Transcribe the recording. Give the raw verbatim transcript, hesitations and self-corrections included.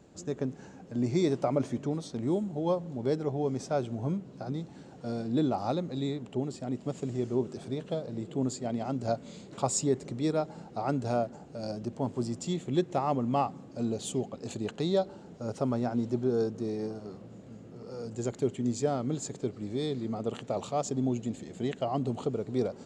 لكن اللي هي تتعمل في تونس اليوم هو مبادرة، هو ميساج مهم يعني للعالم اللي تونس يعني تمثل هي بوابة افريقيا، اللي تونس يعني عندها خاصيات كبيرة، عندها دي بوين بوزيتيف للتعامل مع السوق الافريقية. ثم يعني دي, دي ديزاكتور تونيزيان من السيكتور بريفي اللي مع القطاع الخاص اللي موجودين في افريقيا، عندهم خبره كبيره